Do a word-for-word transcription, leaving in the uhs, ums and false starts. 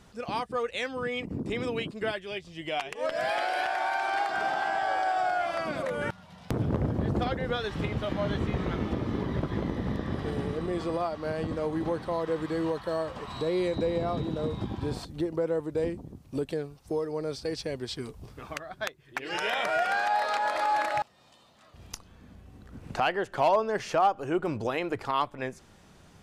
The Off-Road and Marine Team of the Week. Congratulations, you guys. Yeah! Just talk to me about this team so far this season. Yeah, it means a lot, man. You know, we work hard every day. We work hard day in, day out, you know, just getting better every day. Looking forward to winning the state championship. All right, here yeah! we go. Tigers calling their shot, but who can blame the confidence